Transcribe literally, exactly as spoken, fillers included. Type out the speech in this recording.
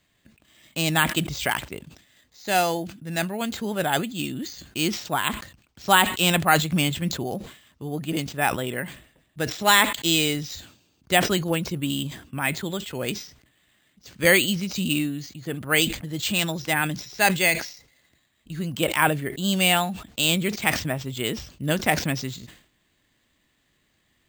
and not get distracted. So the number one tool that I would use is Slack. Slack and a project management tool. We'll get into that later. But Slack is definitely going to be my tool of choice. It's very easy to use. You can break the channels down into subjects. You can get out of your email and your text messages. No text messages.